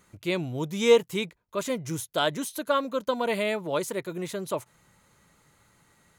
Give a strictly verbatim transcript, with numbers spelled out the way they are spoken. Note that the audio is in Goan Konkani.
सामकें मुदयेर थीक कशें ज्युस्ता ज्युस्त काम करता मरे हें व्हॉयस रॅकॉग्निशन सॉफ्टवॅर!